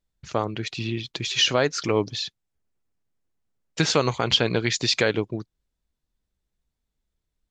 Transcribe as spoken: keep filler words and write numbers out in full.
fahren, durch die, durch die Schweiz, glaube ich. Das war noch anscheinend eine richtig geile Route.